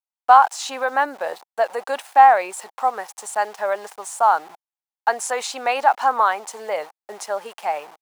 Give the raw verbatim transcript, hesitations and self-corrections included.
But she remembered that the good fairies had promised to send her a little son, and so she made up her mind to live until he came.